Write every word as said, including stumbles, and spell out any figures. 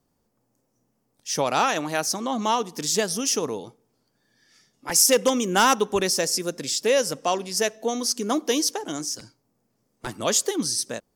Chorar é uma reação normal de tristeza. Jesus chorou. Mas ser dominado por excessiva tristeza, Paulo diz, é como os que não têm esperança. Mas nós temos esperança.